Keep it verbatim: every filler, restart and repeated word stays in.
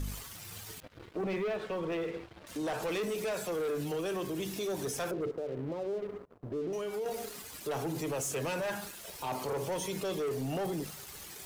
una idea sobre la polémica sobre el modelo turístico que se ha desarmado de nuevo las últimas semanas a propósito de móvil